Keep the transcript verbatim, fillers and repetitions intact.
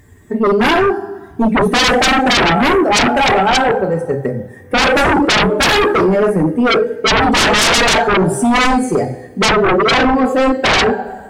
Firmado, y que ustedes están trabajando, han trabajado por este tema. Que es tan importante en ese sentido, es llamar a la conciencia del gobierno central